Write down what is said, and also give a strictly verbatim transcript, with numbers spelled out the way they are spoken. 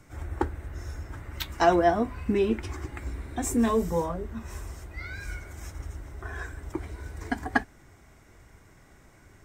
I will make a snowball.